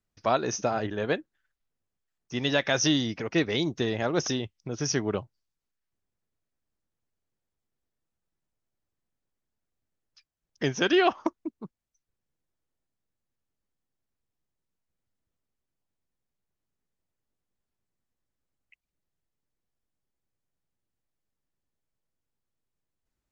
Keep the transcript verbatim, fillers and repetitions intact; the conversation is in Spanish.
principal, esta Eleven, tiene ya casi, creo que veinte, algo así, no estoy seguro. ¿En serio?